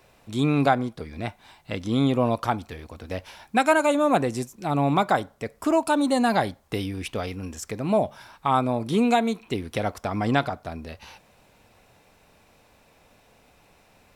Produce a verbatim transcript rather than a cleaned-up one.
銀紙というね、銀色の紙ということで、なかなか今まで実あの魔界って黒髪で長いっていう人はいるんですけども、あの銀紙っていうキャラクターあんまいなかったんで、